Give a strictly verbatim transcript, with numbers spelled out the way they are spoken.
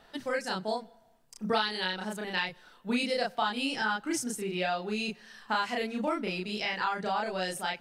For example, Brian and I, my husband and I, we did a funny uh, Christmas video. We uh, had a newborn baby, and our daughter was like